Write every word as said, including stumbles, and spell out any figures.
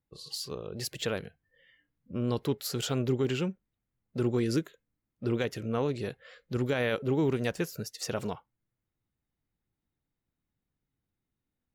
с диспетчерами. Но тут совершенно другой режим, другой язык, другая терминология, другая, другой уровень ответственности все равно.